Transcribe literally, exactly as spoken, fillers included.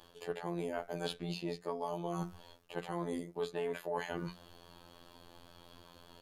Tertonia, and the species Galloma tertoni was named for him.